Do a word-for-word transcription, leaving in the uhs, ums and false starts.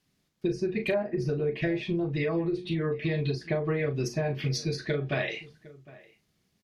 Pacifica is the location of the oldest European discovery of the San Francisco Bay.